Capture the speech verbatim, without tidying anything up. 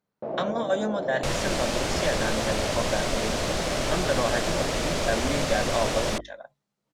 اما آیا ما در حس نادرستی از اهمیت خواب در خواب، آن به راحتی با کلیک بر روی گرد آغاز می‌شود.